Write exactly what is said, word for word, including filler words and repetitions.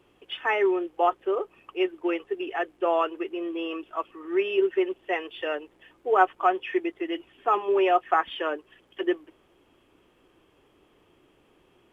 Chiron bottle is going to be adorned with the names of real Vincentians who have contributed in some way or fashion to the